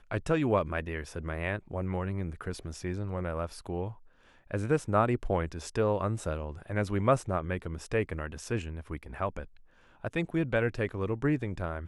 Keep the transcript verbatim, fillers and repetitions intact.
"I tell you what, my dear," said my aunt one morning in the Christmas season when I left school, "as this knotty point is still unsettled, and as we must not make a mistake in our decision if we can help it, I think we had better take a little breathing time.